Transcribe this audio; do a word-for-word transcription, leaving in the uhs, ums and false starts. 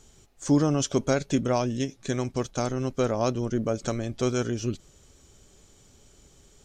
Furono scoperti brogli che non portarono però ad un ribaltamento del risultato.